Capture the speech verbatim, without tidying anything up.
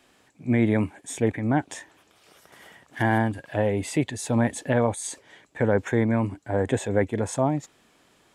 medium sleeping mat, and a Seated Summit Eros pillow premium, uh, just a regular size.